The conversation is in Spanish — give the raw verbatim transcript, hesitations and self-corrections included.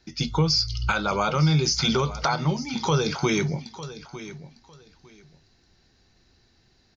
Los críticos alabaron el estilo tan único del juego.